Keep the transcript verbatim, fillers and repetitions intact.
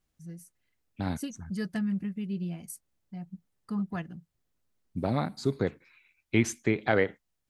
Entonces, Ah, sí, yo también preferiría eso. O sea, concuerdo. va, va, súper. Este, a ver,